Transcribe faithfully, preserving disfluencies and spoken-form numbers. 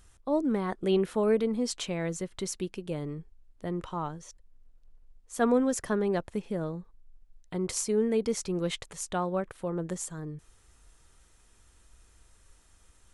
Old Matt leaned forward in his chair as if to speak again, then paused. Someone was coming up the hill, and soon they distinguished the stalwart form of the son.